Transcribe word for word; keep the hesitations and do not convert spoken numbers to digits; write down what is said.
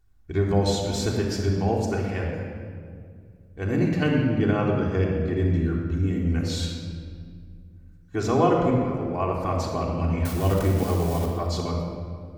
It involves specifics. It involves the head. And anytime you can get out of the head and get into your beingness, because a lot of people have a lot of thoughts about money, a lot of people have a lot of thoughts about